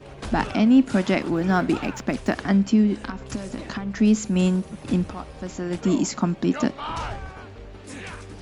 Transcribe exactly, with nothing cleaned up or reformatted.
but any project will not be expected until after the country's main import facility is completed.